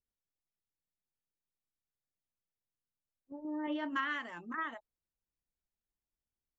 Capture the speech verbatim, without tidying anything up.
Ai, a Mara, Mara,